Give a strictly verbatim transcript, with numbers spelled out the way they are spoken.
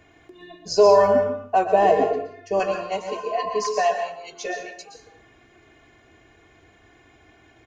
Zoram obeyed, joining Nephi and his family in their journey to